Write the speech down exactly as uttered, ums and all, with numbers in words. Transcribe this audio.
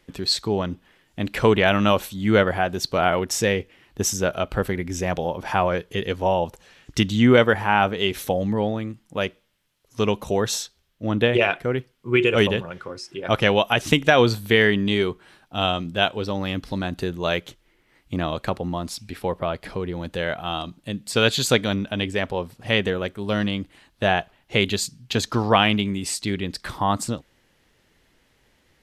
through school. And, and Cody, I don't know if you ever had this, but I would say this is a, a perfect example of how it, it evolved. Did you ever have a foam rolling like little course one day? Yeah, Cody? We did a oh, foam rolling course. Yeah. Okay. Well, I think that was very new. Um, that was only implemented like, you know, a couple months before probably Cody went there. Um, and so that's just like an, an example of, hey, they're like learning that, hey, just, just grinding these students constantly